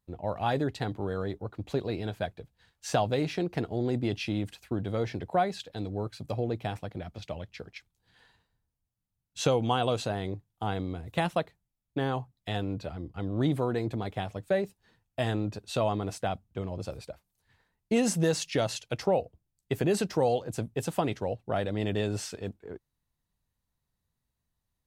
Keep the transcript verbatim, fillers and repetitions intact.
are either temporary or completely ineffective. Salvation can only be achieved through devotion to Christ and the works of the Holy Catholic and Apostolic Church. So Milo saying, I'm Catholic now, and I'm, I'm reverting to my Catholic faith, and so I'm going to stop doing all this other stuff. Is this just a troll? If it is a troll, it's a it's a funny troll, right? I mean, it is... It, it,